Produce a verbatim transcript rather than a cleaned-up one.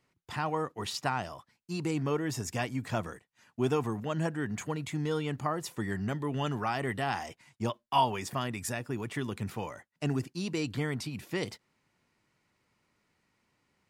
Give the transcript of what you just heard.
power, or style, eBay Motors has got you covered. With over one hundred twenty-two million parts for your number one ride or die, you'll always find exactly what you're looking for. And with eBay Guaranteed Fit,